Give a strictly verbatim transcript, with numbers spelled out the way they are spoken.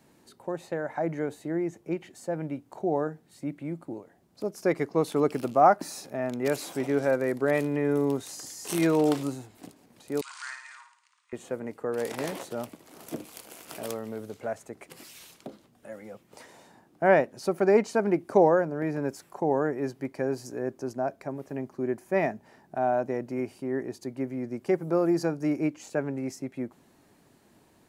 It's Corsair Hydro Series H seventy Core C P U cooler. So let's take a closer look at the box, and yes, we do have a brand new sealed, sealed H seventy Core right here, so I will remove the plastic. There we go. All right, so for the H seventy Core, and the reason it's Core is because it does not come with an included fan. Uh, the idea here is to give you the capabilities of the H seventy C P U.